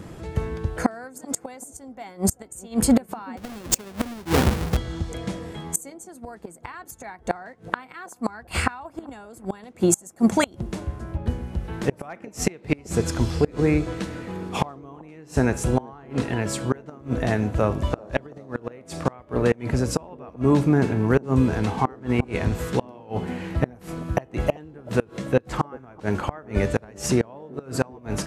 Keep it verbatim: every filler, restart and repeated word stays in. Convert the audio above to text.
curves and twists and bends that seem to defy the nature of the medium. Since his work is abstract art, I asked Mark how he knows when a piece is complete. If I can see a piece that's completely harmonious in its line and its rhythm and the, the, everything relates properly, because it's all about movement and rhythm and harmony and flow, and if at the end of the, the time I've been carving it that I see all of those elements